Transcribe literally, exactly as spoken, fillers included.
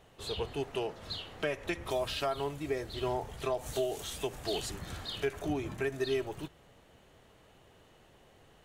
soprattutto petto e coscia non diventino troppo stopposi, per cui prenderemo tutti